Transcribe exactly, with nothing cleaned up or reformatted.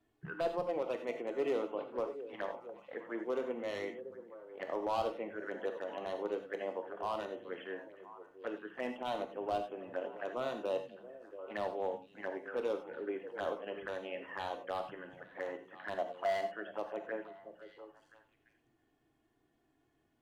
That's one thing with like making the video is like, look, you know, if we would have been married, you know, a lot of things would have been different, and I would have been able to honor his wishes. But at the same time, it's a lesson that I learned that, you know, well, you know, we could have at least met with an attorney and had documents prepared to kind of plan for stuff like this.